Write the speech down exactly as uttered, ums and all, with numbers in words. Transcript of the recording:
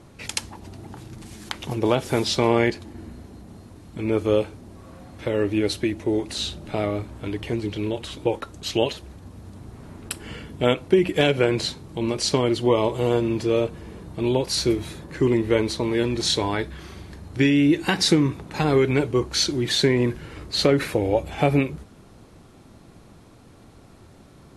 On the left hand side, another pair of U S B ports, power and a Kensington lock, lock slot. Uh, big air vent on that side as well, and uh, and lots of cooling vents on the underside. The Atom powered netbooks that we've seen so far haven't